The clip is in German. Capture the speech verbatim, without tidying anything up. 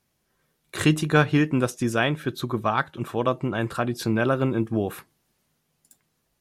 Kritiker hielten das Design für zu gewagt und forderten einen traditionelleren Entwurf.